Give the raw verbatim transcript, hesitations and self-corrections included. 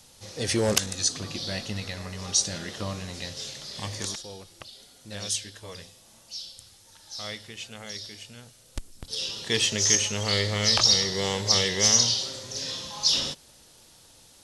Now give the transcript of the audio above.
If you want, then you just click it back in again when you want to start recording again. Okay. Forward. Now it's recording. Hare Krishna, Hare Krishna, Krishna Krishna, Hare Hare, Hare Ram, Hare Ram.